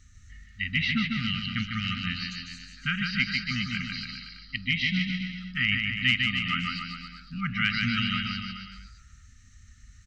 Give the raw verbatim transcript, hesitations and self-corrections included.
additional part comprises thirty-six blockers, additional eight declines for addressing the lights.